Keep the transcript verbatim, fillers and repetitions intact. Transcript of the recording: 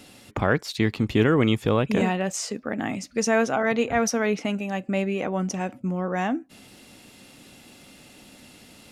parts to your computer when you feel like it? Yeah, that's super nice, because I was already I was already thinking like maybe I want to have more RAM.